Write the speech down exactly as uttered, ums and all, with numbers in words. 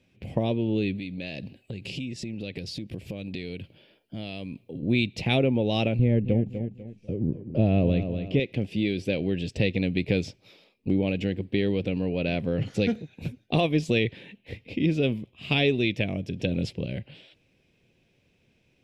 probably be Med. Like, he seems like a super fun dude. Um, we tout him a lot on here. Don't, don't, don't uh, like, like get confused that we're just taking him because we want to drink a beer with him or whatever. It's like, obviously, he's a highly talented tennis player.